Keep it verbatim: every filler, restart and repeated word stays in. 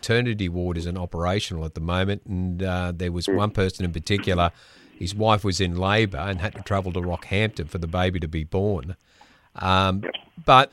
maternity ward isn't operational at the moment, and uh, there was one person in particular, his wife was in labour and had to travel to Rockhampton for the baby to be born. Um, yep. But